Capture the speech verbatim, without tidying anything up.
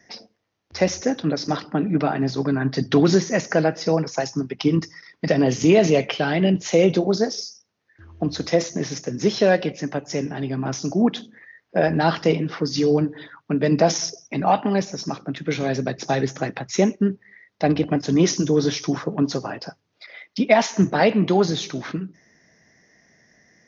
testet. Und das macht man über eine sogenannte Dosiseskalation. Das heißt, man beginnt mit einer sehr, sehr kleinen Zelldosis, um zu testen, ist es denn sicher, geht es dem Patienten einigermaßen gut äh, nach der Infusion. Und wenn das in Ordnung ist, das macht man typischerweise bei zwei bis drei Patienten, dann geht man zur nächsten Dosisstufe und so weiter. Die ersten beiden Dosisstufen